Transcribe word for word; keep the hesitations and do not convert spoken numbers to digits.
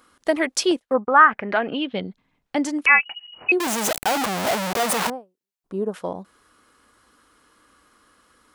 Then her teeth were black and uneven, and in fact, she was as ugly as Desiree beautiful.